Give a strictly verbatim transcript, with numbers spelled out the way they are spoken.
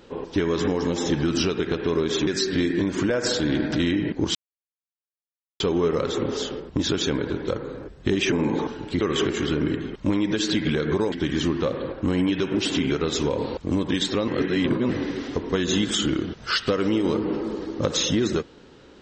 те возможности бюджета, которые вследствие инфляции и курсовой разницы. Не совсем это так. Я еще раз хочу заметить. Мы не достигли огромных результатов, но и не допустили развала. Внутри страны это именно оппозицию штормило от съезда